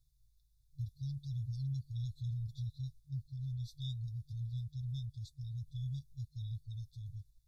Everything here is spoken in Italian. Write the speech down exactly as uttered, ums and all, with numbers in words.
Per quanto riguarda quelle chirurgiche, ancora distinguono tra gli interventi esplorativi e quelli curativi.